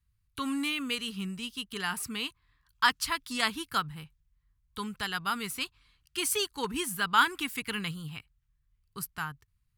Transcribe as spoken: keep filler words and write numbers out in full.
تم نے میری ہندی کی کلاس میں اچھا کیا ہی کب ہے؟ تم طلباء میں سے کسی کو بھی زبان کی فکر نہیں ہے۔ (استاد)